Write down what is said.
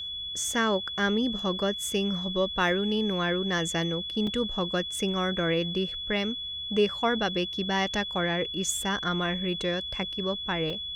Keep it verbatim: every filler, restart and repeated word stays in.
চাওক, আমি ভগৎ সিং হ'ব পাৰো নে নোৱাৰো নাজানো কিন্তু ভগৎ সিঙৰ দৰে দেশপ্ৰেম, দেশৰ বাবে কিবা এটা কৰাৰ ইচ্ছা আমাৰ হৃদয়ত থাকিব পাৰে।